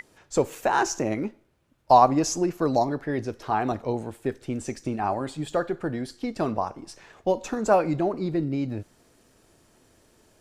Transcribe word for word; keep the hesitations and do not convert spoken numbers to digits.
So fasting, obviously for longer periods of time, like over fifteen, sixteen hours, you start to produce ketone bodies. Well, it turns out you don't even need